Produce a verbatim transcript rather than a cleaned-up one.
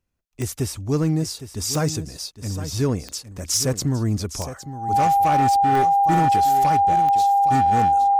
It's this willingness, it's this decisiveness, willingness, and resilience and that sets Marines apart. With our fighting spirit, we don't just fight battles, we win them.